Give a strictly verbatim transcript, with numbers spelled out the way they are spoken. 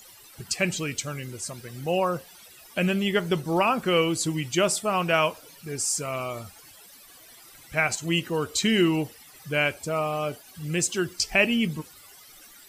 potentially turn into something more. And then you have the Broncos, who we just found out this uh, past week or two that uh, Mister Teddy